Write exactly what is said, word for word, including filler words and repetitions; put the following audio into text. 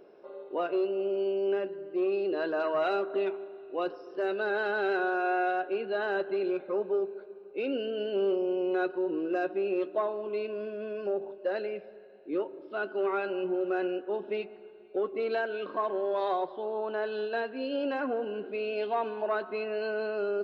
وإن الدين لواقع والسماء ذات الحبك إنكم لفي قول مختلف يؤفك عنه من أفك قتل الخراصون الذين هم في غمرة